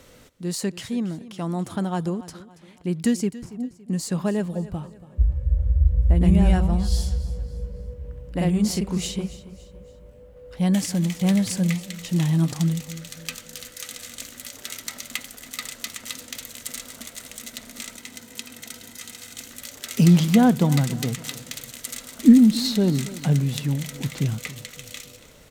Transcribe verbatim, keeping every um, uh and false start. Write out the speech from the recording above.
De ce crime qui en entraînera d'autres, les deux époux ne se relèveront pas. La nuit avance, la lune s'est couchée. Rien n'a sonné, rien n'a sonné, je n'ai rien entendu. Et il y a dans Macbeth une seule allusion au théâtre.